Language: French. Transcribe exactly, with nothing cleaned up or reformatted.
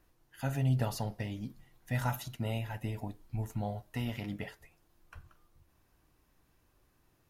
Revenu dans son pays, Vera Figner adhère au mouvement Terre et Liberté.